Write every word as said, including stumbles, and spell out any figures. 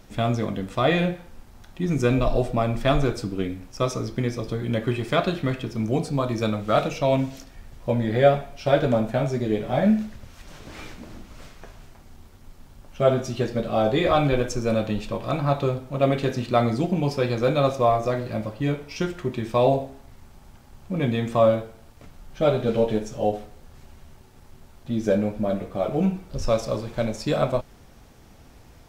Fernseher und dem Pfeil diesen Sender auf meinen Fernseher zu bringen. Das heißt also, ich bin jetzt in der Küche fertig, ich möchte jetzt im Wohnzimmer die Sendung Werte schauen, komme hierher, schalte mein Fernsehgerät ein, schaltet sich jetzt mit A R D an, der letzte Sender, den ich dort anhatte. Und damit ich jetzt nicht lange suchen muss, welcher Sender das war, sage ich einfach hier Shift to T V und in dem Fall schaltet er dort jetzt auf die Sendung mein Lokal um. Das heißt also, ich kann jetzt hier einfach